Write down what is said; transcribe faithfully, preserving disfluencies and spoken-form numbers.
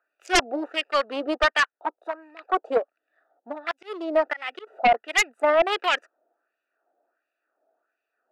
त्यो बुफेको विविधता अचम्मको थियो। म अझै लिनका लागि फर्केर जानै पर्छ।